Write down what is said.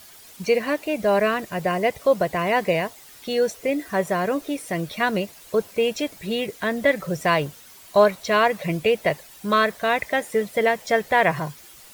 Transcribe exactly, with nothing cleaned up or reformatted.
जिरह के दौरान अदालत को बताया गया कि उस दिन हजारों की संख्या में उत्तेजित भीड़ अंदर घुस आई और चार घंटे तक मारकाट का सिलसिला चलता रहा।